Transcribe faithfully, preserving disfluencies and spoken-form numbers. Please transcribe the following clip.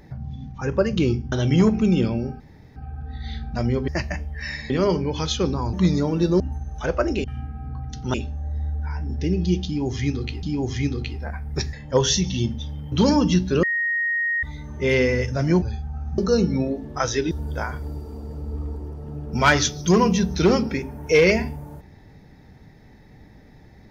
Fale pra ninguém. Na minha opinião, na minha opinião, no meu racional, na opinião, ele não fale pra ninguém. Mas ah, não tem ninguém aqui ouvindo aqui, aqui ouvindo aqui, tá? É o seguinte, Donald Trump, é, na minha opinião, não ganhou as eleições, tá? Mas Donald Trump é